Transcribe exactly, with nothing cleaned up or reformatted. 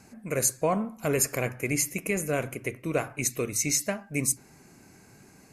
Respon a les característiques de l'arquitectura historicista d'inspiració clàssica.